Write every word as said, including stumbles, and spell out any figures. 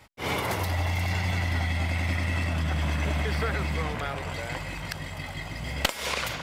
Just throw them out of the back.